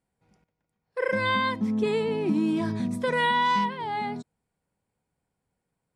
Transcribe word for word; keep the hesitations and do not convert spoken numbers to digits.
Редкий я встреч.